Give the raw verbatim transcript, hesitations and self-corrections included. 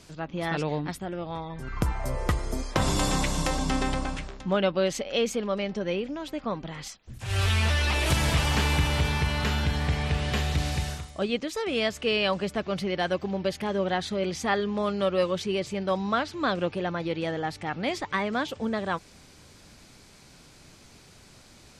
Gracias. Hasta luego. Hasta luego. Bueno, pues es el momento de irnos de compras. Oye, ¿tú sabías que, aunque está considerado como un pescado graso, el salmón noruego sigue siendo más magro que la mayoría de las carnes? Además, una gran